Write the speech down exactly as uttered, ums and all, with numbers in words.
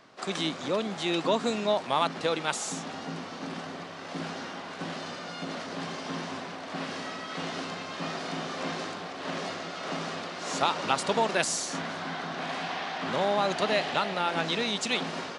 くじよんじゅうごふんを回っております。さあラストボールです。ノーアウトでランナーが二塁一塁。